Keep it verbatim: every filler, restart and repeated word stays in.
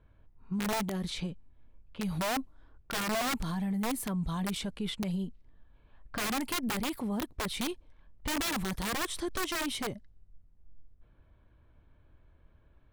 મને ડર છે કે હું કામના ભારણને સંભાળી શકીશ નહીં કારણ કે દરેક વર્ગ પછી તેમાં વધારો જ થતો જાય છે.